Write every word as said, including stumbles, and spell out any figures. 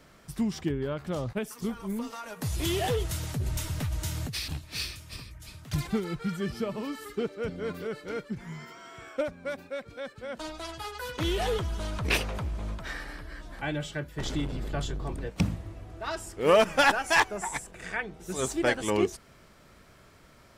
Das Duschgel, ja klar. Festdrücken. Wie sehe ich aus? Einer schreibt, verstehe die Flasche komplett. Das, das, das ist krank. Das ist wieder das Kind.